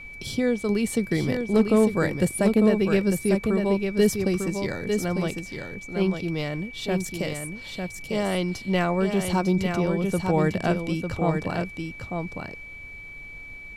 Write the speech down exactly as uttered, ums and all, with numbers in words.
here's a lease agreement. Here's Look lease over agreement. it. The second Look that they give us the, the approval, this the place approval, is yours. This and I'm like, is yours. And thank I'm like, you, man. Chef's kiss. You, man. Chef's kiss. And now we're and just having to deal with the board of the complex. Of the complex.